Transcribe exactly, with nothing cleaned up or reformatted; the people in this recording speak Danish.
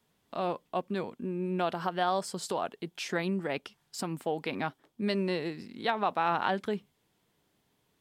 at opnå, når der har været så stort et trainwreck som forgænger. Men øh, jeg var bare aldrig